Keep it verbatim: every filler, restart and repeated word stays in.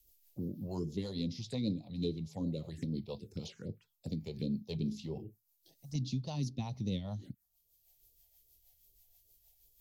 were very interesting. And I mean, they've informed everything we built at PostScript. I think they've been, they've been fuel. Did you guys back there